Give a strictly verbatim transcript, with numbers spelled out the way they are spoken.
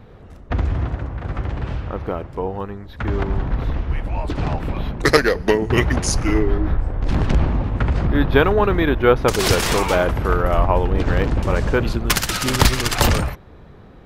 I've got bow hunting skills. We've lost Alpha. I got bow hunting skills. Dude, Jenna wanted me to dress up as that so bad for uh, Halloween, right? But I couldn't. He's in the, he was in the car.